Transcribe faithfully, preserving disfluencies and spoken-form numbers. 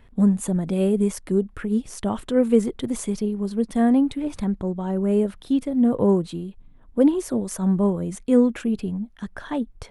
One summer day this good priest, after a visit to the city, was returning to his temple by way of Kita no Oji, when he saw some boys ill-treating a kite